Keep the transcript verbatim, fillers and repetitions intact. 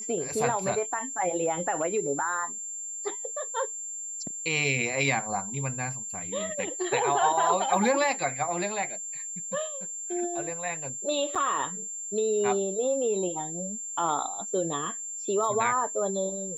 สิ่งที่เราไม่ได้ตั้งใจเลี้ยงแต่ว่าอยู่ในบ้านเอไออย่างหลังนี่มันน่าสงสัยอยู่แต่แต่เอาเอาเอาเอาเรื่องแรกก่อนครับเอาเรื่องแรกก่อนเอาเรื่องแรกก่อนมีค่ะมีนี่มีเลี้ยงเอ่อสุนัขชิวาว่าตัวนึง